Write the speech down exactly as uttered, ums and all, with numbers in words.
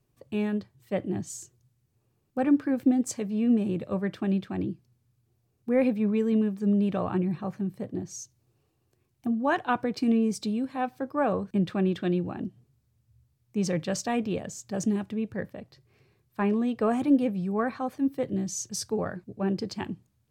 and fitness. What improvements have you made over twenty twenty? Where have you really moved the needle on your health and fitness? And what opportunities do you have for growth in twenty twenty-one? These are just ideas, doesn't have to be perfect. Finally, go ahead and give your health and fitness a score, one to ten.